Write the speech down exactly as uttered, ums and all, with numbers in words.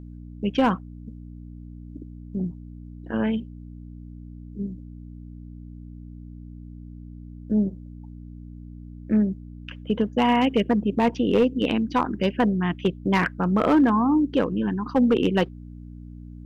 Được chưa? Ừ. Đây. Ừ. Ừ. Ừ. Thì thực ra ấy, cái phần thịt ba chỉ ấy thì em chọn cái phần mà thịt nạc và mỡ nó kiểu như là nó không bị lệch